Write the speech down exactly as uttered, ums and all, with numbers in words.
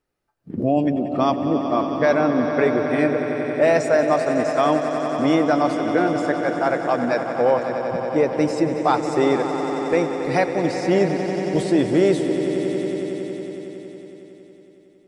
O homem do campo, no campo, gerando emprego e renda. Essa é a nossa missão, minha e da nossa grande secretária Claudinete Costa, que tem sido parceira, tem reconhecido o serviço